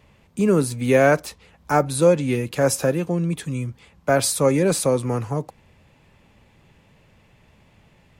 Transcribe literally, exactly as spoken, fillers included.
این عضویت ابزاریه که از طریق اون میتونیم بر سایر سازمان‌ها